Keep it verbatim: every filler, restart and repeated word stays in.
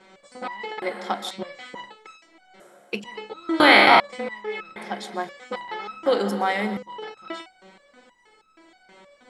and it touched my it where it touched my I thought it was my own